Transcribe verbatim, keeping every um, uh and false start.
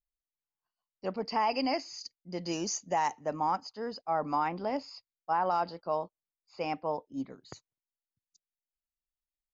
The protagonists deduce that the monsters are mindless, biological sample eaters.